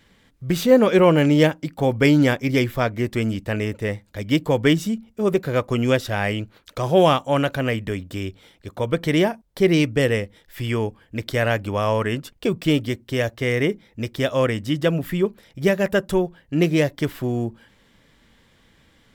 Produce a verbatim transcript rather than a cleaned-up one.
Mbica ĩno ĩronania ikombe inya iria ibangĩtwo inyitanĩte. Kaingĩ ikombe ici ihũthĩkaga kũnyua cai, kahũa ona kana indo ingĩ. Gĩkombe kĩrĩa kĩrĩ mbere biũ nĩ kĩa rangi wa orange, kĩu kĩngĩ kĩa kerĩ nĩ kĩa orange njamu biũ, gĩa gatatũ nĩ gĩa kĩbuu.